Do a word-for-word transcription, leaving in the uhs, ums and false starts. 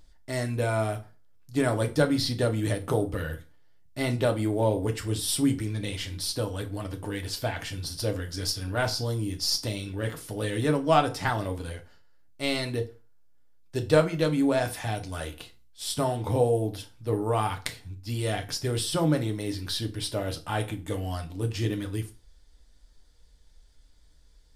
And, uh, you know, like W C W had Goldberg. N W O, which was sweeping the nation, still like one of the greatest factions that's ever existed in wrestling. You had Sting, Ric Flair. You had a lot of talent over there. And the W W F had like Stone Cold, The Rock, D X. There were so many amazing superstars. I could go on legitimately